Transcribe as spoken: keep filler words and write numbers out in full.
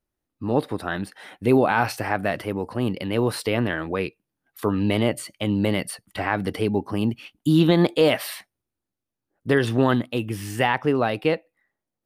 multiple times, they will ask to have that table cleaned, and they will stand there and wait for minutes and minutes to have the table cleaned, even if there's one exactly like it